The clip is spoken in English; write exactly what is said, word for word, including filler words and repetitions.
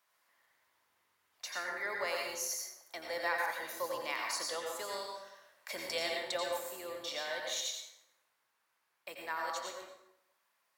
Turn your ways and live out for him fully now. So don't feel condemned. Don't feel judged. Acknowledge what